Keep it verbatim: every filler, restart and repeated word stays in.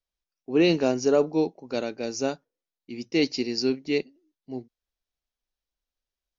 uburenganzira bwo kugaragaza ibitekerezo bye mu